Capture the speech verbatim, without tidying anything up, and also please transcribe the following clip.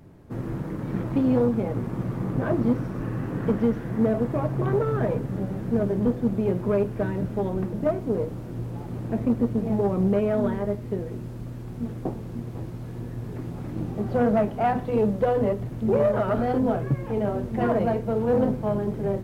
feel him. I just, it just never crossed my mind, you know, that this would be a great guy to fall into bed with. I think this is more male attitude. It's sort of like after you've done it, yeah. And then what? You know, it's kind right. of like when women fall into that